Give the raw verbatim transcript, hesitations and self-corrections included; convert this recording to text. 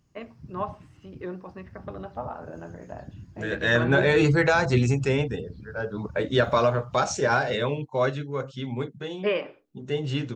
É, nossa, se, eu não posso nem ficar falando a palavra, na verdade. Ainda que eu É, é, falo não, é é muito. verdade, eles entendem. É verdade. O- E a palavra passear é um código aqui muito bem É, entendido